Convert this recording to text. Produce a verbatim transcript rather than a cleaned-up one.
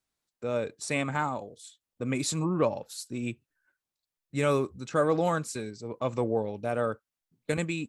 the Sam Howells, the Mason Rudolphs, the, you know, the Trevor Lawrences of, of the world that are going to be